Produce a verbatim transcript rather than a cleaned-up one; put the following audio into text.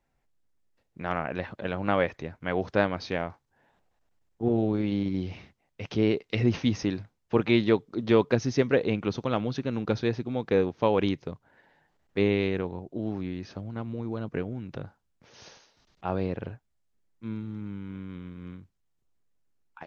No, no, él es, él es una bestia. Me gusta demasiado. Uy, es que es difícil. Porque yo, yo casi siempre, e incluso con la música, nunca soy así como que de un favorito. Pero, uy, esa es una muy buena pregunta. A ver. mm,